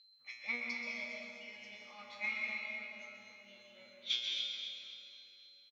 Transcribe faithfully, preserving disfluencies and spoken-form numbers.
and uh, using alternative research.